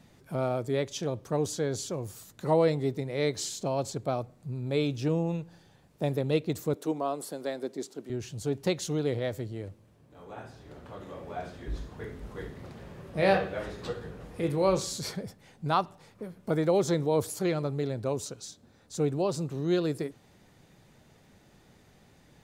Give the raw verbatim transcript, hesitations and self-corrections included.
Uh, the actual process of growing it in eggs starts about May, June. Then they make it for two months, and then the distribution. So it takes really half a year. Now, last year, I'm talking about last year's quick, quick. Yeah, that was quicker. It was not, but it also involved three hundred million doses. So it wasn't really the.